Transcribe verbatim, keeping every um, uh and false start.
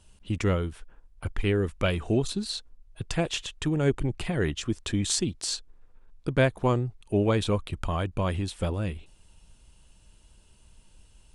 He drove a pair of bay horses attached to an open carriage with two seats, the back one always occupied by his valet.